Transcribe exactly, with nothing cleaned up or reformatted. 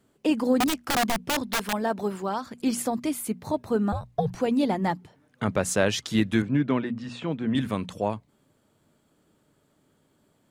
Égrognés comme des porcs devant l'abreuvoir, ils sentaient ses propres mains empoigner la nappe. Un passage qui est devenu dans l'édition deux mille vingt-trois